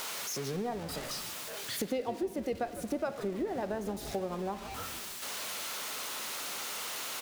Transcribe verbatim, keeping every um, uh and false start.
C'est génial en fait. C'était, en plus, c'était pas, c'était pas prévu à la base dans ce programme-là.